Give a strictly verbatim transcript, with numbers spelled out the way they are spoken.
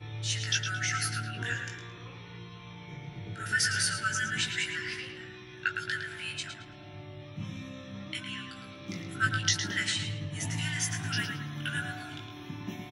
się też bawił z tobą brat. Profesor Sowa zamyślił się na chwilę, a potem powiedział: Emilku, w magicznym lesie jest wiele stworzeń, które mogą